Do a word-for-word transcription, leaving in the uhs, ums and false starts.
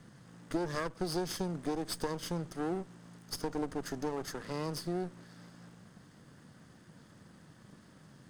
Good head position, good extension through. Let's take a look at what you're doing with your hands here.